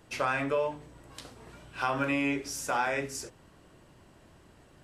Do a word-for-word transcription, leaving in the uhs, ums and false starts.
Triangle, how many sides